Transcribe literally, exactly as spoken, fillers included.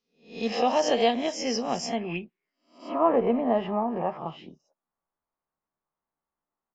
Il fera sa dernière saison à Saint-Louis, suivant le déménagement de la franchise.